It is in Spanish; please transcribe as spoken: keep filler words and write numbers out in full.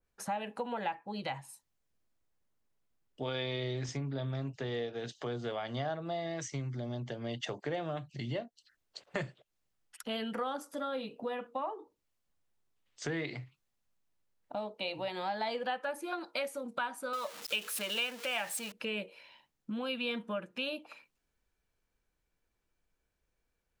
saber cómo la cuidas. Pues simplemente después de bañarme, simplemente me echo crema y ya. En rostro y cuerpo. Sí, Ok, bueno, la hidratación es un paso excelente, así que muy bien por ti.